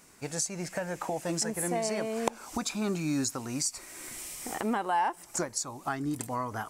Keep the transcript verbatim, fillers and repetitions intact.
You get to see these kind of cool things like in a museum. Which hand do you use the least? My left. Good, so I need to borrow that